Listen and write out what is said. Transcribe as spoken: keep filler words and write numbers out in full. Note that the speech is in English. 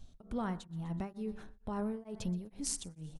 Oblige me, I beg you, by relating your history.